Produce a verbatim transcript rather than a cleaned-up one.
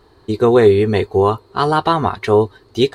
一个位于美国阿拉巴马州迪